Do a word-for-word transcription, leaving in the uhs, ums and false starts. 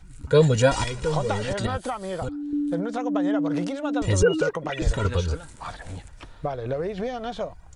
Como ya Jota, es nuestra amiga. Es nuestra compañera. ¿Por qué quieres matar a todas nuestras compañeras? Madre mía. Vale, ¿lo veis bien eso?